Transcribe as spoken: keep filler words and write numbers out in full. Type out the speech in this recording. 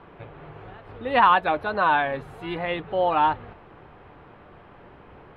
呢下就真係士氣波啦！